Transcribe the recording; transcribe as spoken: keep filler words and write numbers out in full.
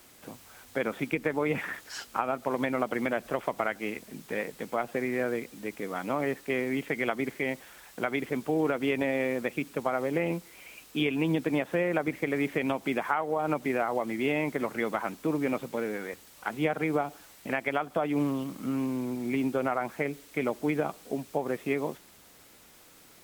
Pero sí que te voy a dar por lo menos la primera estrofa para que te, te puedas hacer idea de, de qué va, ¿no? Es que dice que la Virgen, la Virgen pura viene de Egipto para Belén y el niño tenía sed, la Virgen le dice no pidas agua, no pidas agua mi bien, que los ríos bajan turbios, no se puede beber. Allí arriba, en aquel alto, hay un, un lindo naranjel que lo cuida un pobre ciego.